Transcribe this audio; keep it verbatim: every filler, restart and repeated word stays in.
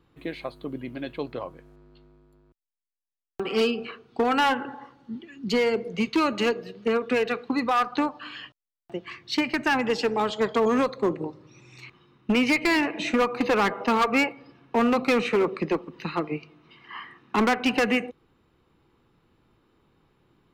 স্বাস্থ্যবিধি মেনে চলতে হবে। এই করোনার যে দ্বিতীয় ঢেউটা এটা খুবই মারাত্মক, সেই ক্ষেত্রে আমি দেশের মানুষকে একটা অনুরোধ করব, নিজেকে সুরক্ষিত রাখতে হবে, অন্যকেও সুরক্ষিত করতে হবে। আমরা টিকা দিচ্ছি।